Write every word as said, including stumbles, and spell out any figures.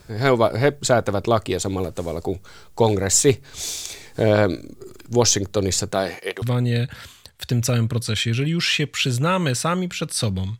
He, ovat, he säätävät lakia samalla tavalla kuin kongressi Washingtonissa tai edu. W tym całym procesie, jeżeli już się przyznamy sami przed sobą,